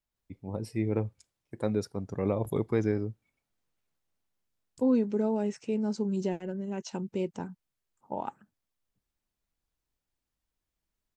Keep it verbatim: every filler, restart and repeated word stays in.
¿Y cómo así, bro? ¿Qué tan descontrolado fue pues eso? Uy, bro, es que nos humillaron en la champeta. Joa.